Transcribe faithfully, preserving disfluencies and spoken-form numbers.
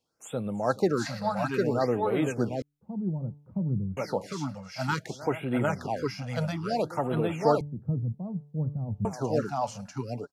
in the market or shorted it in other ways. Would probably want to cover those shorts, and that could push it even higher. And they want to cover those shorts because above four thousand two hundred.